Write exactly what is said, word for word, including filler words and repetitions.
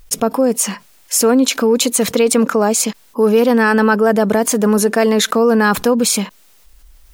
Успокоиться. Сонечка учится в третьем классе. Уверена, она могла добраться до музыкальной школы на автобусе.